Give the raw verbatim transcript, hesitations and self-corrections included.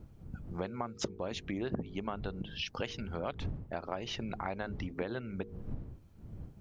Wenn man zum Beispiel jemanden sprechen hört, erreichen einen die Wellen mit